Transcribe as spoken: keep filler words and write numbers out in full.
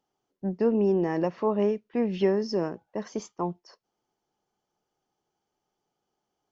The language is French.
Domine la forêt pluvieuse persistante.